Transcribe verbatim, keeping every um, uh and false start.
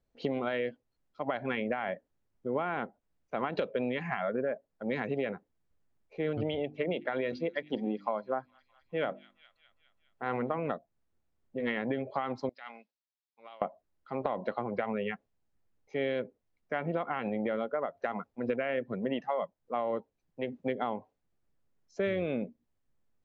พิมพ์อะไรเข้าไปข้างในได้หรือว่าสามารถจดเป็นเนื้อหาเราได้ด้วยแบบเนื้อหาที่เรียนอ่ะคือมันจะมีเทคนิคการเรียนชื่อ active recall ใช่ป่ะที่แบบอ่ามันต้องแบบยังไงอ่ะดึงความทรงจำของเราอ่ะคำตอบจากความทรงจำอะไรเงี้ยคือการที่เราอ่านอย่างเดียวแล้วก็แบบจำอ่ะมันจะได้ผลไม่ดีเท่าแบบเรานึกนึกเอาซึ่ง